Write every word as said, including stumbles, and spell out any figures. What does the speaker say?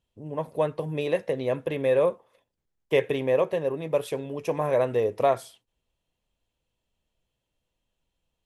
unos cuantos miles, tenían primero que primero tener una inversión mucho más grande detrás.